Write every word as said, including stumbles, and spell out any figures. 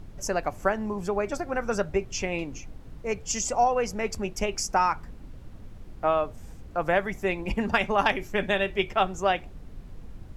say like a friend moves away, just like whenever there's a big change, it just always makes me take stock of of everything in my life, and then it becomes like,